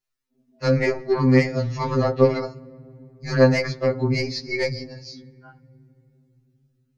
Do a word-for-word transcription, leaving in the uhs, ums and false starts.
També un colomer en forma de torre i un annex per conills i gallines.